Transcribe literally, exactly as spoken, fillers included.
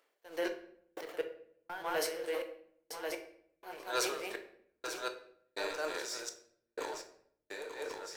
las